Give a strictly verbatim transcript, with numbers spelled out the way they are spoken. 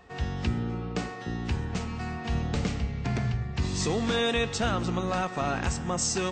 So many times in my life I ask myself,